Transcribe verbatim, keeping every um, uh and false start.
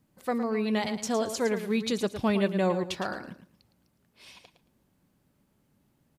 from Marina until it sort of reaches a point of no return.